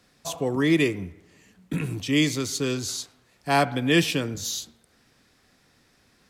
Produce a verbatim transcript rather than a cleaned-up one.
Gospel reading, Jesus' admonitions